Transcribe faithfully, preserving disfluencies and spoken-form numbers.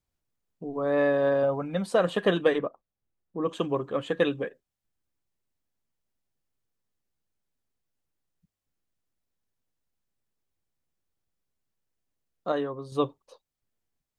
و... والنمسا انا مش فاكر الباقي بقى. ولوكسمبورج انا مش فاكر الباقي. ايوه بالظبط.